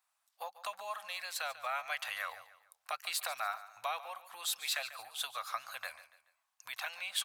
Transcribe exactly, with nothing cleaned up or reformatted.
October नैरोजा बा मायथाइयाव पाकिस्ताना बाबर क्रुज मिसाइलखौ जौगाखांहोदों। बिथांनि